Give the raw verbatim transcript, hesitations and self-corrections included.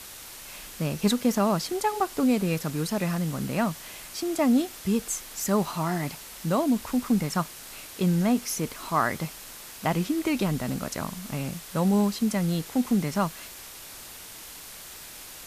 네, 계속해서 심장박동에 대해서 묘사를 하는 건데요. 심장이 beats so hard, 너무 쿵쿵대서 it makes it hard, 나를 힘들게 한다는 거죠. 네, 너무 심장이 쿵쿵대서